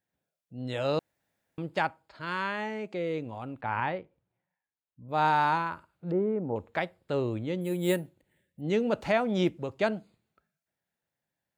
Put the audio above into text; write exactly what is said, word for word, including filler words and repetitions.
Nhớ chặt hai cái ngón cái và đi một cách tự nhiên như nhiên, nhưng mà theo nhịp bước chân.